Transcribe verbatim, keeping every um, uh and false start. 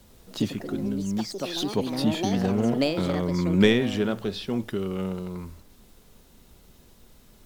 économique, sportif, sportif évidemment, mais j'ai l'impression euh, que... mais j'ai l'impression que